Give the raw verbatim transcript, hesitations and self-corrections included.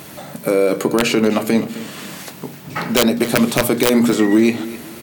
uh, progression, and I think then it became a tougher game because we